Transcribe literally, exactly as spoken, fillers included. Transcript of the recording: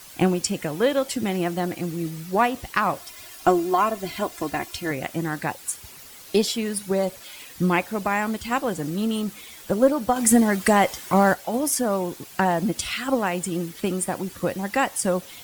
and we take a little too many of them and we wipe out a lot of the helpful bacteria in our guts. Issues with microbiome metabolism, meaning the little bugs in our gut are also uh, metabolizing things that we put in our gut. So